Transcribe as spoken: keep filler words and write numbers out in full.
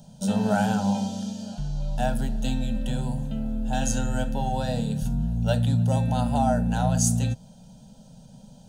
around. Everything you do has a ripple wave. Like you broke my heart, now I stick